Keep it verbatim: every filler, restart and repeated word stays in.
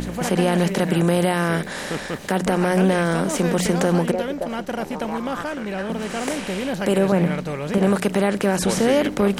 Sería nuestra primera Carta Magna cien por ciento democrática. Una terracita muy maja, el Mirador de Carmen, que vienes aquí. Pero bueno, tenemos que esperar qué va a suceder porque